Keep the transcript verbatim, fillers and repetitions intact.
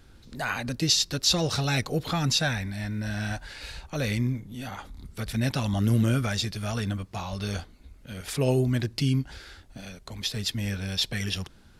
Nou, dat, is, dat zal gelijk opgaand zijn. En uh, alleen, ja, wat we net allemaal noemen, wij zitten wel in een bepaalde uh, flow met het team. Uh, er komen steeds meer uh, spelers ook